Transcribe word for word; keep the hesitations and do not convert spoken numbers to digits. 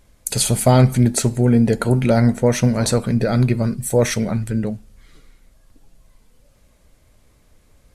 Das Verfahren findet sowohl in der Grundlagenforschung als auch in der angewandten Forschung Anwendung.